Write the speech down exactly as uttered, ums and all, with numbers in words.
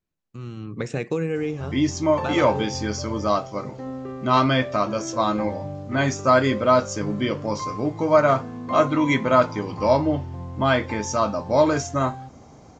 Mm, Psycho Readery, Pismo i obesio se u zatvoru. Nameta da svanuo. Najstariji brat se ubio posle Vukovara, a drugi brat je u domu, majka je sada bolesna,